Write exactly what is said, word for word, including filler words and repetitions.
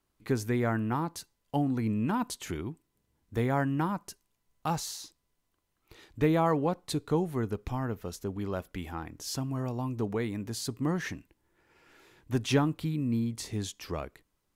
Because they are not only not true, they are not us. They are what took over the part of us that we left behind somewhere along the way in this submersion. The junkie needs his drug.